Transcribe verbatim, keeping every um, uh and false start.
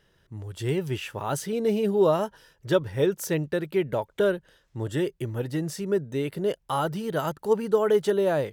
मुझे विश्वास ही नहीं हुआ जब हेल्थ सेंटर के डॉक्टर मुझे इमरजेंसी में देखने आधी रात को भी दौड़े चले आए!